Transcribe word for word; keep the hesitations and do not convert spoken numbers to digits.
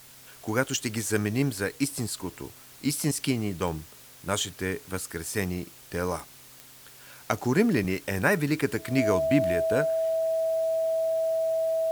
когато ще ги заменим за истинското, истинския ни дом, нашите възкресени тела. Ако Римляни е най-великата книга от Библията,